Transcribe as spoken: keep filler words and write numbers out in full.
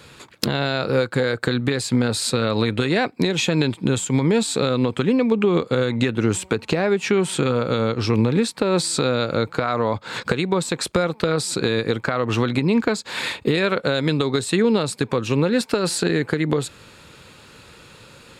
kalbėsimės laidoje. Ir šiandien su mumis nuotoliniu būdu Giedrius Petkevičius, žurnalistas, karo, karybos ekspertas ir karo apžvalgininkas, ir Mindaugas Sėjūnas, taip pat žurnalistas, karybos